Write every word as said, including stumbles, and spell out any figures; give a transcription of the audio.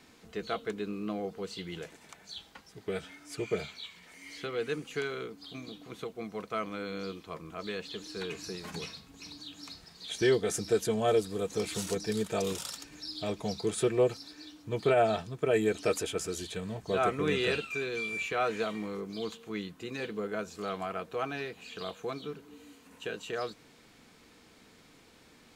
etape de nouă posibile. Super, super. Să vedem ce, cum, cum se o comporta în, în toamnă. Abia aștept să, să izbor. Știu că sunteți un mare zburător și un pătimit al, al concursurilor. Nu prea, nu prea iertați, așa să zicem, nu? Cu da, nu iert și azi am mulți pui tineri băgați la maratoane și la fonduri, ceea ce alt